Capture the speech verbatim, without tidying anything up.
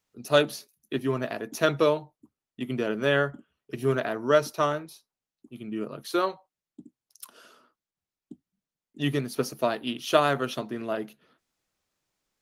and types. If you want to add a tempo, you can do that in there. If you want to add rest times, you can do it like so. You can specify each shive or something like